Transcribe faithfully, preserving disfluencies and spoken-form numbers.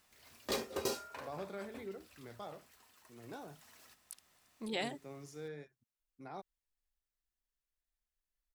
Bajo otra vez el libro, me paro y no hay nada. ¿Ya? Entonces, nada,